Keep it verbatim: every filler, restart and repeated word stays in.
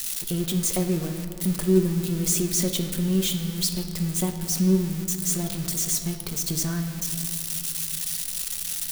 Agents everywhere, and through them he received such information in respect to Mazeppa's movements as led him to suspect his designs.